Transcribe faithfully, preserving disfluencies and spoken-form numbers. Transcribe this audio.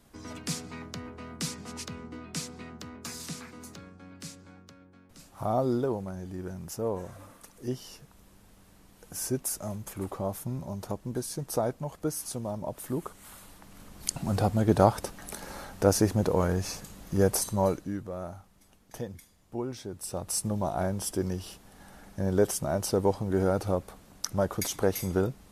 Hallo meine Lieben, so, ich sitze am Flughafen und habe ein bisschen Zeit noch bis zu meinem Abflug und habe mir gedacht, dass ich mit euch jetzt mal über den Bullshit-Satz Nummer eins, den ich in den letzten ein, zwei Wochen gehört habe, mal kurz sprechen will.